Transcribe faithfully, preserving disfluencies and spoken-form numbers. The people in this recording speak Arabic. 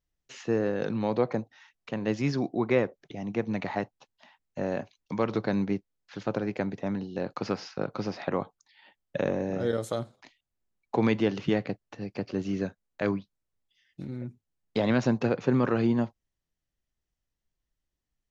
بس آه، الموضوع كان كان لذيذ و- وجاب يعني جاب نجاحات. آه، برضو كان بيت في الفترة دي كان بيتعمل قصص قصص حلوة. آه، ايوه فاهم. الكوميديا اللي فيها كانت كانت لذيذة قوي. مم. يعني مثلا انت فيلم الرهينة